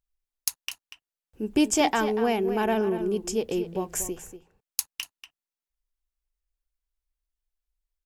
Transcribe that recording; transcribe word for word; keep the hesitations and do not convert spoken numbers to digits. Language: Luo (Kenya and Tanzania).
Mpiche ang'wen maralum nitie ei boksi.